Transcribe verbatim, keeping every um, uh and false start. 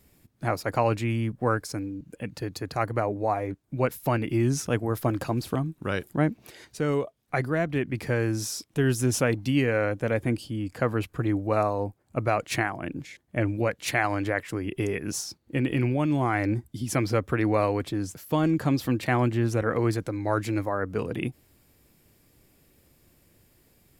how psychology works and, and to, to talk about why, what fun is, like where fun comes from. Right. Right. So I grabbed it because there's this idea that I think he covers pretty well about challenge and what challenge actually is. In in one line, he sums it up pretty well, which is fun comes from challenges that are always at the margin of our ability.